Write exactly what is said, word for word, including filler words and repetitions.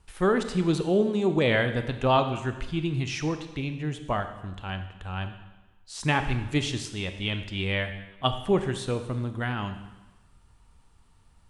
First, he was only aware that the dog was repeating his short, dangerous bark from time to time, snapping viciously at the empty air, a foot or so from the ground.